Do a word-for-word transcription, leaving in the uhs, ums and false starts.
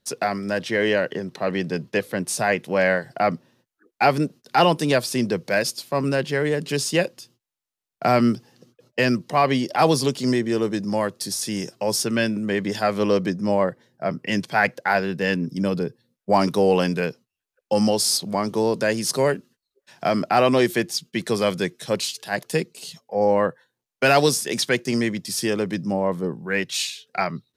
um, Nigeria in probably the different side where um, I haven't. I don't think I've seen the best from Nigeria just yet. Um, and probably I was looking maybe a little bit more to see Osimhen maybe have a little bit more um, impact other than, you know, the one goal and the almost one goal that he scored. Um, I don't know if it's because of the coach tactic or, but I was expecting maybe to see a little bit more of a rich um,